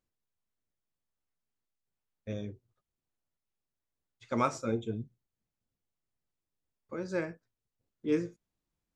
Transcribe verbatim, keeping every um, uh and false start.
É, fica maçante, né? Pois é. E esse-